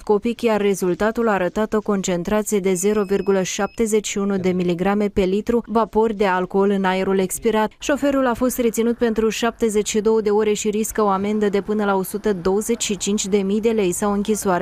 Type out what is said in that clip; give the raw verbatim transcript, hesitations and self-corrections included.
Scopic, iar rezultatul a arătat o concentrație de zero virgulă șaptezeci și unu de miligrame pe litru vapori de alcool în aerul expirat. Șoferul a fost reținut pentru șaptezeci și două de ore și riscă o amendă de până la o sută douăzeci și cinci de mii de lei sau închisoare.